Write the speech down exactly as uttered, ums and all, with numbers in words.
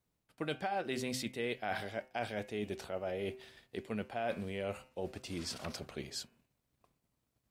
pour ne pas les inciter à arrêter de travailler et pour ne pas nuire aux petites entreprises.